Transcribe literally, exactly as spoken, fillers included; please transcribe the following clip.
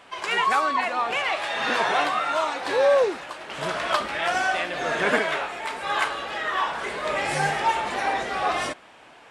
I'm telling you, dog. Get it! Stand up.